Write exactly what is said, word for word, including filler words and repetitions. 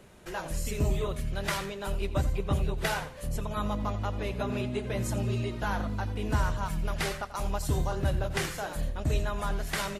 lang sinuyod na namin ang iba't ibang lugar. Sa mga mapang-ape kami depensang militar at tinahak ng utak ang masukal na lagusan. Ang pinamalas namin